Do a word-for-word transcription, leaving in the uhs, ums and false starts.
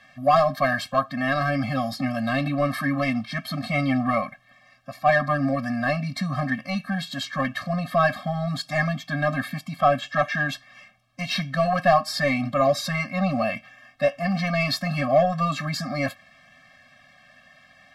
Wildfire sparked in Anaheim Hills near the ninety-one freeway and Gypsum Canyon Road. The fire burned more than nine thousand two hundred acres, destroyed twenty-five homes, damaged another fifty-five structures. It should go without saying, but I'll say it anyway, that M G M A is thinking of all of those recently affected